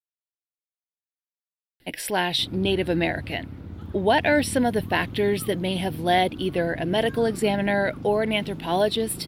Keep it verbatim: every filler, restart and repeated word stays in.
slash Native American. What are some of the factors that may have led either a medical examiner or an anthropologist